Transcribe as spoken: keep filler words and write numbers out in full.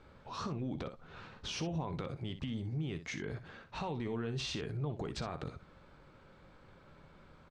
恨恶的，说谎的，你必灭绝；好流人血，弄诡诈的，